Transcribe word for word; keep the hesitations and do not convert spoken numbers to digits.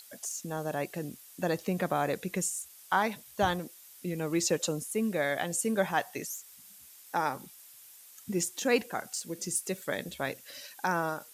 words now that I can that I think about it, because I've done you know research on Singer, and Singer had this um, these trade cards, which is different, right? Uh,